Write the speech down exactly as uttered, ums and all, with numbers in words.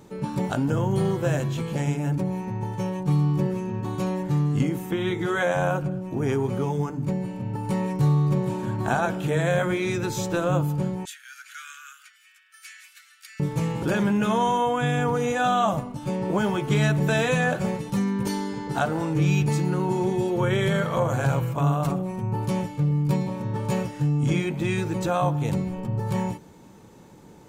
I know that you can. You figure out where we're going. I carry the stuff to the car. Let me know where we are when we get there. I don't need to know where or how far. You do the talking,